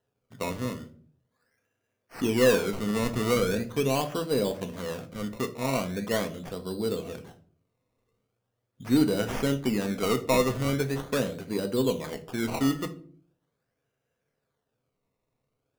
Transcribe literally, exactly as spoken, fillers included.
Doesn't. She rose and went away and put off her veil from her, and put on the garments of her widowhood. Judah sent the young goat by the hand of his friend the Adullamite to soothe the